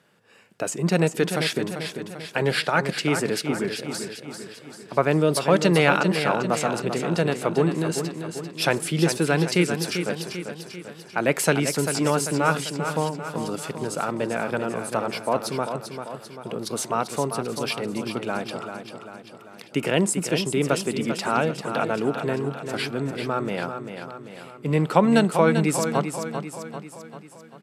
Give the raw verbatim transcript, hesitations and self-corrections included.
Das Internet wird verschwinden. Eine starke These des Google-Chefs. Aber wenn wir uns heute näher anschauen, was alles mit dem Internet verbunden ist, scheint vieles für seine These zu sprechen. Alexa liest uns die neuesten Nachrichten vor, unsere Fitnessarmbänder erinnern uns daran, Sport zu machen und unsere Smartphones sind unsere ständigen Begleiter. Die Grenzen zwischen dem, was wir digital und analog nennen, verschwimmen immer mehr. In den kommenden Folgen dieses Podcasts